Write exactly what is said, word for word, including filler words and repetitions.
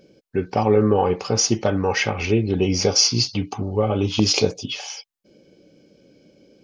Le Parlement est principalement chargé de l'exercice du pouvoir législatif.